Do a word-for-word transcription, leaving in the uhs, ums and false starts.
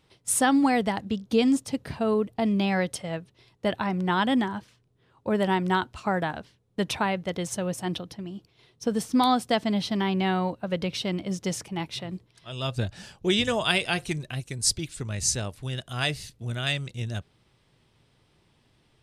somewhere that begins to code a narrative that I'm not enough or that I'm not part of the tribe that is so essential to me. So the smallest definition I know of addiction is disconnection. I love that. Well, you know, I, I can I can speak for myself. When I when I'm in a